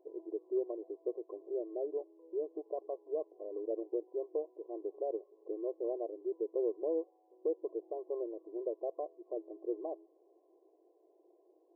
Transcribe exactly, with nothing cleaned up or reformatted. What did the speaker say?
El directivo manifestó que confía en Nairo y en su capacidad para lograr un buen tiempo, dejando claro que no se van a rendir de todos modos, puesto que están solo en la segunda etapa y faltan tres más.